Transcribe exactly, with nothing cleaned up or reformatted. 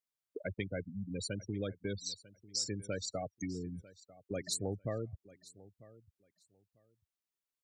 I think I've eaten essentially like this since I stopped doing like slow carb.